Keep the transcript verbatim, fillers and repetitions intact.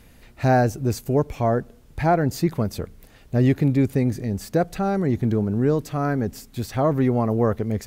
has this four-part pattern sequencer. Now you can do things in step time or you can do them in real time. It's just however you want to work. It makes